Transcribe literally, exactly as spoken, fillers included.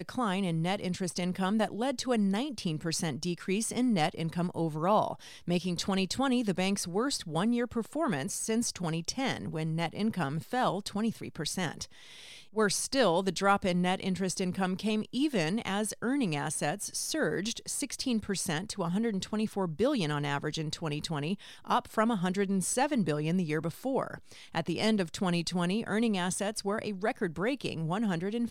decline in net interest income that led to a nineteen percent decrease in net income overall, making twenty twenty the bank's worst one-year performance since twenty ten, when net income fell twenty-three percent. Worse still, the drop in net interest income came even as earning assets surged sixteen percent to one hundred twenty-four billion dollars on average in twenty twenty, up from one hundred seven billion dollars the year before. At the end of twenty twenty, earning assets were a record-breaking one hundred